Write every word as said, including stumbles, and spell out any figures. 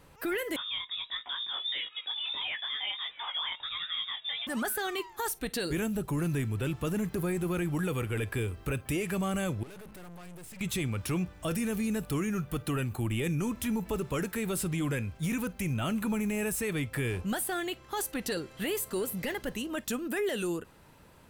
குழந்தை மசானிக் ஹாஸ்பிடல். பிறந்த குழந்தை முதல் பதினெட்டு வயது வரை உள்ளவர்களுக்கு பிரத்யேகமான உலகத்தரம் வாய்ந்த சிகிச்சை மற்றும் அதிநவீன தொழில்நுட்பத்துடன் கூடிய நூற்றி முப்பது படுக்கை வசதியுடன் இருபத்தி நான்கு மணி நேர சேவைக்கு மசானிக் ஹாஸ்பிடல், ரேஸ் கோர்ஸ், கணபதி மற்றும் வெள்ளலூர்.